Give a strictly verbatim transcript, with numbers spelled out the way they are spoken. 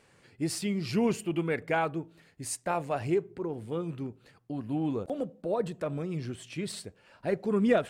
Esse injusto do mercado estava reprovando o Lula. Como pode tamanha injustiça? A economia